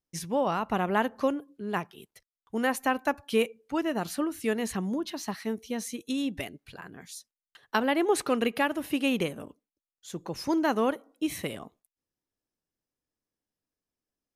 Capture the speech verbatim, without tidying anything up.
Lisboa para hablar con Lagit, una startup que puede dar soluciones a muchas agencias y event planners. Hablaremos con Ricardo Figueiredo, su cofundador y C E O.